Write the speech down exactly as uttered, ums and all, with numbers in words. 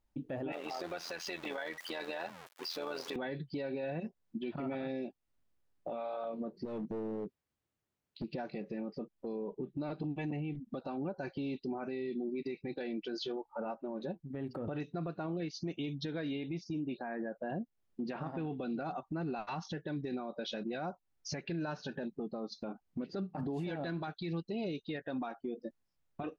पहला इसमें बस ऐसे डिवाइड किया गया है, इसमें बस डिवाइड किया गया है जो कि हाँ, मैं आ, मतलब कि क्या कहते हैं, मतलब उतना तुम्हें नहीं बताऊंगा ताकि तुम्हारे मूवी देखने का इंटरेस्ट जो वो खराब ना हो जाए। बिल्कुल। पर इतना बताऊंगा, इसमें एक जगह ये भी सीन दिखाया जाता है जहां पे हाँ। वो बंदा अपना लास्ट अटेम्प्ट देना होता है शायद, या सेकंड लास्ट अटेम्प्ट होता है उसका, मतलब दो ही अच्छा। अटेम्प्ट बाकी होते हैं या एक ही अटेम्प्ट बाकी होते हैं, और